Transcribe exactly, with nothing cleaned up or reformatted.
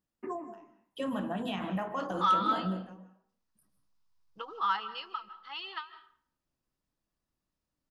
luôn, chứ mình ở nhà mình đâu có tự chẩn bệnh được đâu. Đúng rồi, nếu mà mình thấy